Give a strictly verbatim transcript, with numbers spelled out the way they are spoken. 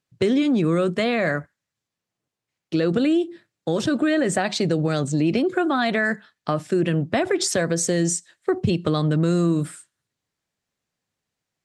billion euro there. Globally, Autogrill is actually the world's leading provider of food and beverage services for people on the move.